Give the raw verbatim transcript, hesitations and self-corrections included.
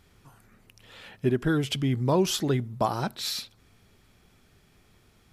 It appears to be mostly bots.